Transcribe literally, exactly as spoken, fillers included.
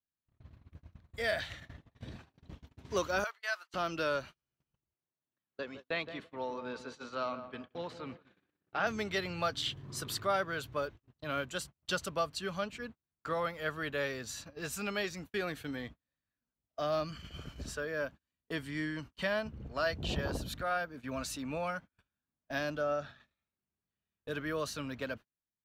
Yeah. Look, I hope you have the time to let me thank you for all of this. This has um, been awesome. I haven't been getting much subscribers, but you know, just just above two hundred, growing every day is it's an amazing feeling for me. Um, so yeah, if you can, like, share, subscribe if you want to see more, and uh, it'll be awesome to get a